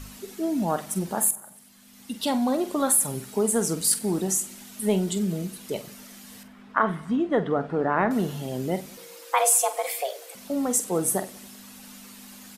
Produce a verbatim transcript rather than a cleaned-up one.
e mortes no passado, e que a manipulação de coisas obscuras vem de muito tempo. A vida do ator Armie Hammer parecia perfeita. Uma esposa